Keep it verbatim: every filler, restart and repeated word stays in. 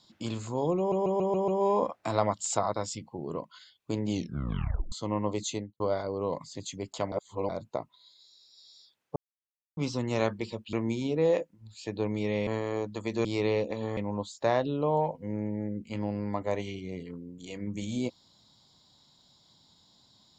Il volo è la mazzata sicuro, quindi sono novecento euro se ci becchiamo la offerta. Bisognerebbe capire dormire, se dormire, eh, dove dormire, eh, in un ostello, mm, in un magari B and B.